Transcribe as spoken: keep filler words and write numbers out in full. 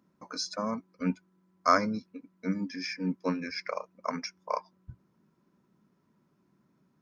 Pakistan und einigen indischen Bundesstaaten Amtssprache.